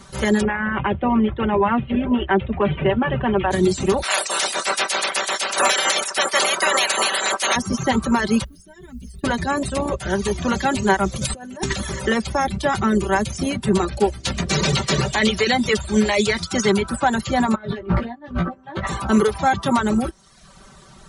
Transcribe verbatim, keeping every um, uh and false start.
Fianana atao amin'ny taona ho avy ny antoko F M araka nambaran'izy ireo. Asy Sainte Marie kosa rampitolakanjo tolakanjo na rampitsoalina le faritra Androratsy Dumako. Any ivelany dia vonina hiatrika izay mety ho fanafiana mahazo any Ukraina ny vonina amin'ireo faritra manamora.